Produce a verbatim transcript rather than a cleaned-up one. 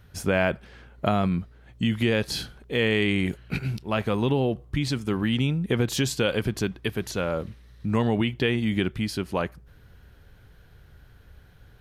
is that um, you get a like a little piece of the reading. If it's just a, if it's a if it's a normal weekday, you get a piece of like